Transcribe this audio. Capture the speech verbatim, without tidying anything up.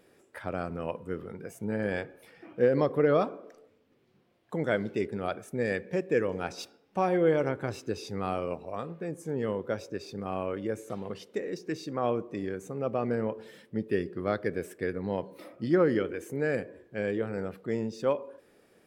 からの部分ですね。えー、まあこれは今回見ていくのはですね、ペテロが失敗をやらかしてしまう、本当に罪を犯してしまう、イエス様を否定してしまうっていうそんな場面を見ていくわけですけれども、いよいよですね、ヨハネの福音書